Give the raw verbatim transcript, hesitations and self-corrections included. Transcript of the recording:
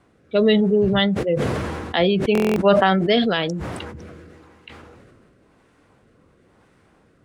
Que é o mesmo do Minecraft. Aí tem que botar underline.